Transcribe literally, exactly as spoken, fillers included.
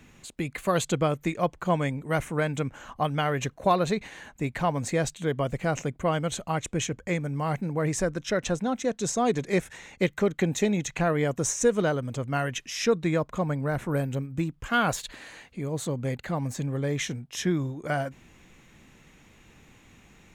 Speak first about the upcoming referendum on marriage equality. The comments yesterday by the Catholic Primate, Archbishop Eamon Martin, where he said the Church has not yet decided if it could continue to carry out the civil element of marriage should the upcoming referendum be passed. He also made comments in relation to uh,